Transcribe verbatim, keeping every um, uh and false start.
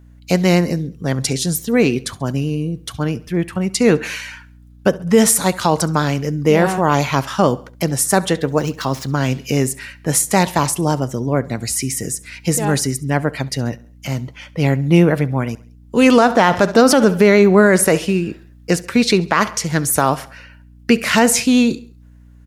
And then in Lamentations three, twenty, twenty through twenty-two, but this I call to mind, and therefore yeah. I have hope. And the subject of what he calls to mind is the steadfast love of the Lord never ceases. His yeah. mercies never come to an end. They are new every morning. We love that, but those are the very words that he is preaching back to himself, because he